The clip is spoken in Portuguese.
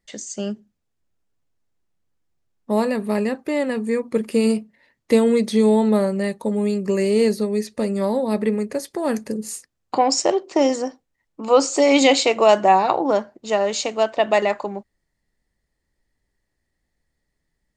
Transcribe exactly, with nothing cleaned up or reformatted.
assim. Olha, vale a pena, viu? Porque ter um idioma, né, como o inglês ou o espanhol abre muitas portas. Com certeza. Você já chegou a dar aula? Já chegou a trabalhar como